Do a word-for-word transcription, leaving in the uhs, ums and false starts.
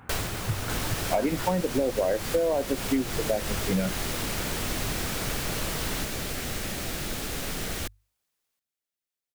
I didn't find the blow bar, so I just used the vacuum cleaner.